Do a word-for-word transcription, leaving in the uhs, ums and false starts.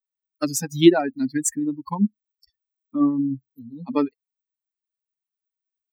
Also es hat jeder halt einen Adventskalender bekommen. Ähm, mhm. Aber